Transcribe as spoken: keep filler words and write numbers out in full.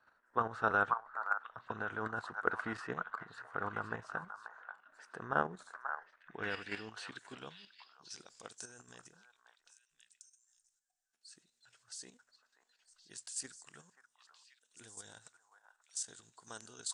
Vamos a dar, a ponerle una superficie como si fuera una mesa. Este mouse, voy a abrir un círculo desde la parte del medio. Sí, algo así. Y este círculo le voy a hacer un comando de